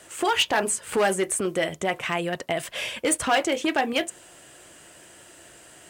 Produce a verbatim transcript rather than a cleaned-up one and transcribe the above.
Vorstandsvorsitzende der K J F, ist heute hier bei mir